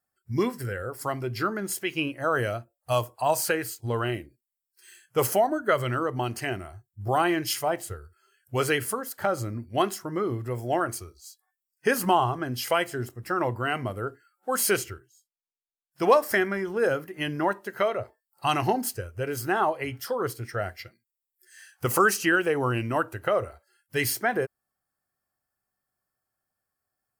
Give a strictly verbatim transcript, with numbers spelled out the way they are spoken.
moved there from the German-speaking area of Alsace-Lorraine. The former governor of Montana, Brian Schweitzer, was a first cousin once removed of Lawrence's. His mom and Schweitzer's paternal grandmother were sisters. The Welk family lived in North Dakota on a homestead that is now a tourist attraction. The first year they were in North Dakota, they spent it